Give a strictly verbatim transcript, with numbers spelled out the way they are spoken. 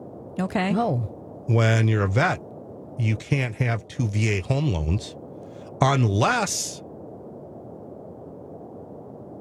Okay. Oh. When you're a vet, you can't have two V A home loans unless